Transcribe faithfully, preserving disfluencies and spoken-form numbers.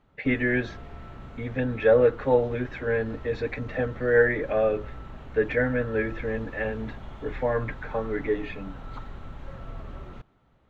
Peters Evangelical Lutheran is a contemporary of the German Lutheran and Reformed congregation.